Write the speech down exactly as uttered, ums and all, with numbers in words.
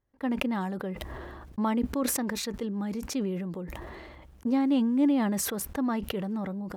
കണക്കിന് ആളുകൾ മണിപ്പൂർ സംഘർഷത്തിൽ മരിച്ചു വീഴുമ്പോൾ ഞാൻ എങ്ങനെയാണ് സ്വസ്ഥമായി കിടന്നുറങ്ങുക?